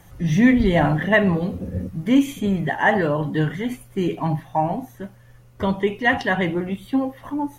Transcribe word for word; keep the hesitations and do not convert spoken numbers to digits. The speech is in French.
Julien Raymond décide alors de rester en France quand éclate la Révolution française.